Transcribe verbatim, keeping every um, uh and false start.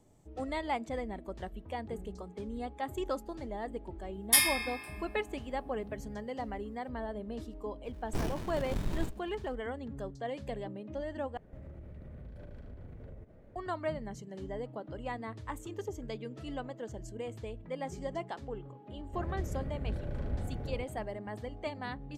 Una lancha de narcotraficantes que contenía casi dos toneladas de cocaína a bordo fue perseguida por el personal de la Marina Armada de México el pasado jueves, los cuales lograron incautar el cargamento de droga. Un hombre de nacionalidad ecuatoriana a ciento sesenta y un kilómetros al sureste de la ciudad de Acapulco, informa El Sol de México. Si quieres saber más del tema,